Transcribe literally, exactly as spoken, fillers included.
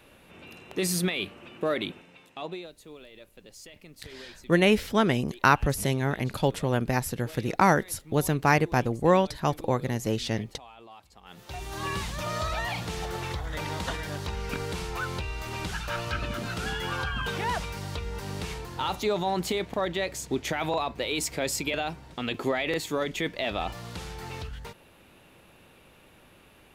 This is me, Brody. I'll be your tour leader for the second two weeks. Renee Fleming, opera singer and cultural ambassador for the arts, was invited by the World Health Organization. After your volunteer projects, we'll travel up the East Coast together on the greatest road trip ever.